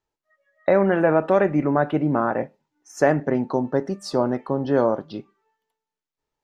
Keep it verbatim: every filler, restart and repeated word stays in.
È un allevatore di lumache di mare, sempre in competizione con Georgie.